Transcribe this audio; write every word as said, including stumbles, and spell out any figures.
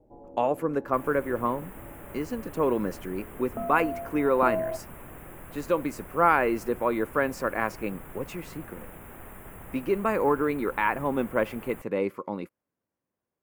all from the comfort of your home, isn't a total mystery with Byte clear aligners. Just don't be surprised if all your friends start asking, what's your secret? Begin by ordering your at-home impression kit today for only